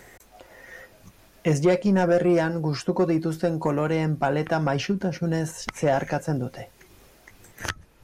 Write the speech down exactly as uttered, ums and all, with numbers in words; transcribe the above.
Ezjakina berrian gustuko dituzten koloreen paleta maisutasunez zeharkatzen dute.